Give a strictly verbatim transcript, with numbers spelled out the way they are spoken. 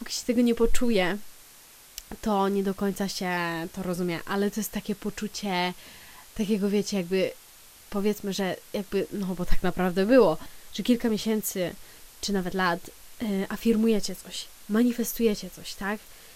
póki się tego nie poczuje, to nie do końca się to rozumie, ale to jest takie poczucie takiego, wiecie, jakby powiedzmy, że jakby, no bo tak naprawdę było, że kilka miesięcy, czy nawet lat yy, afirmujecie coś, manifestujecie coś, tak?